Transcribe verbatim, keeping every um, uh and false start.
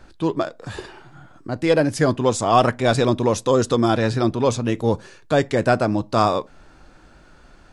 tu, mä, mä tiedän, että siellä on tulossa arkea, siellä on tulossa toistomääriä, siellä on tulossa niinku kaikkea tätä, mutta